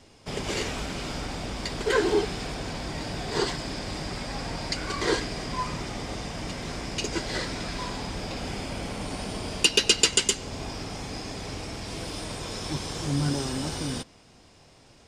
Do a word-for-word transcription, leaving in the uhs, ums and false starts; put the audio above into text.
Mana